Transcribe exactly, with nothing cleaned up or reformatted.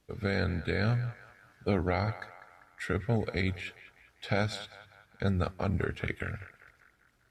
Van Dam, The Rock, Triple H, Test, and The Undertaker.